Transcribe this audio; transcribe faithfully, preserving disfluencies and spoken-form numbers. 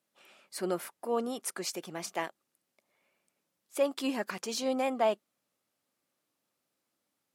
その復興に尽くしてきました。せんきゅうひゃくはちじゅうねんだい